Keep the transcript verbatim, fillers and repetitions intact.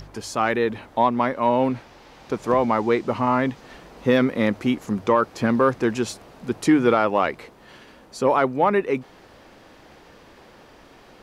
decided on my own to throw my weight behind him and Pete from Dark Timber. They're just the two that I like. So I wanted a